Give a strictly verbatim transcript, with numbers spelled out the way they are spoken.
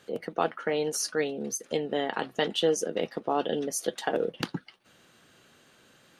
Ichabod Crane's screams in The Adventures of Ichabod and Mister Toad.